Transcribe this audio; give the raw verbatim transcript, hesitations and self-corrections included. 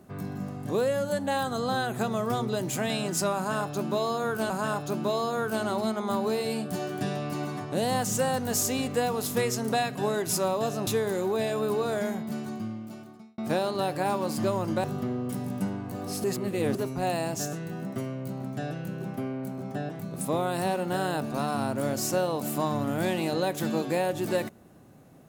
Well, then down the line come a rumbling train, so I hopped aboard, and I hopped aboard, and I went on my way. I sat in a seat that was facing backwards, so I wasn't sure where we were. Felt like I was going back, listening to the past. Before I had an iPod or a cell phone or any electrical gadget that